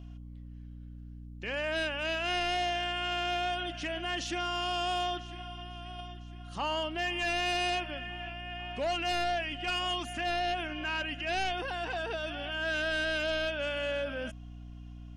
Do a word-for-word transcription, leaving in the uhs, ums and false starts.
دل که نشد خانه گل یاسر نرگس